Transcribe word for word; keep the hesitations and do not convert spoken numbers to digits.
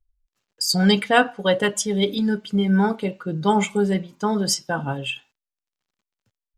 Son éclat pourrait attirer inopinément quelque dangereux habitant de ces parages.